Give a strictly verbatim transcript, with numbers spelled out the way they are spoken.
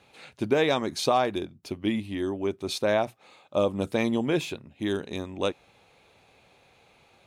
Today, I'm excited to be here with the staff of Nathaniel Mission here in Lake.